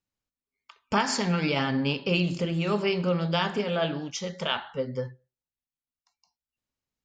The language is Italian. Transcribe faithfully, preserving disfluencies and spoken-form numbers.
Passano gli anni e il trio vengono dati alla luce Trapped.